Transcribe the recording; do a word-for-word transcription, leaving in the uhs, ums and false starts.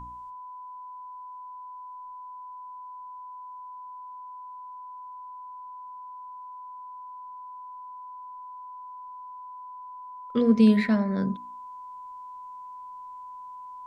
陆地上的